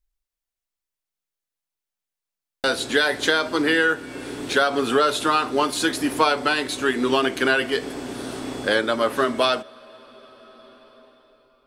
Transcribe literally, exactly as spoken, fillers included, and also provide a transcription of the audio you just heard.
That's Jack Chaplin here, Chaplin's Restaurant, one sixty-five Bank Street, New London, Connecticut, and uh, my friend Bob.